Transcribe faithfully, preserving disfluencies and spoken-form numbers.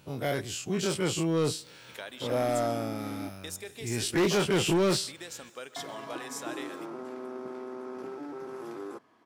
um cara que escute as pessoas pra... e respeite as pessoas.